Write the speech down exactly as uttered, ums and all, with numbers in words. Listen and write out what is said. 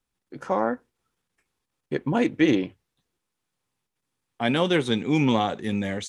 car? It might be. I know there's an umlaut in there